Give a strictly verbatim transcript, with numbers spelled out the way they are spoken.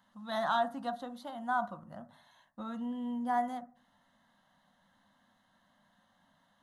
Ve artık yapacak bir şey ne yapabilirim? Böyle, yani